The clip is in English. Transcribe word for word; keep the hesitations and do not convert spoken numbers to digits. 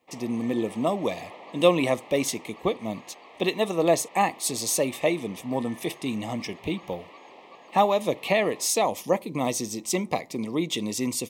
in the middle of nowhere and only have basic equipment, but it nevertheless acts as a safe haven for more than fifteen hundred people. However, CARE itself recognises its impact in the region is insufficient.